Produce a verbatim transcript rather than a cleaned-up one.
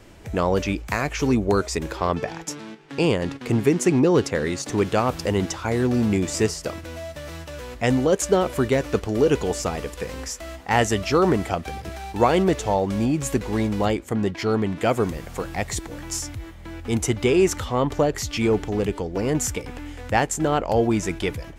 technology actually works in combat, and convincing militaries to adopt an entirely new system. And let's not forget the political side of things. As a German company, Rheinmetall needs the green light from the German government for exports. In today's complex geopolitical landscape, that's not always a given.